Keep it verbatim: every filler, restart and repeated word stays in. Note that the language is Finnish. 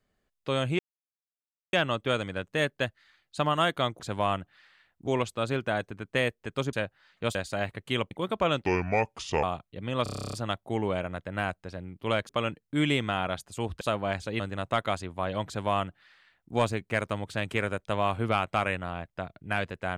toi on hienoa työtä, mitä te teette. Samaan aikaan, kun se vaan kuulostaa siltä, että te teette tosi se jossain ehkä kilpailu. Kuinka paljon toi maksaa ja millaisena kulueränä te näette sen? Tuleeko paljon ylimääräistä suhteessa vaiheessa ilmointina takaisin vai onko se vaan vuosikertomukseen kirjoitettavaa hyvää tarinaa, että näytetään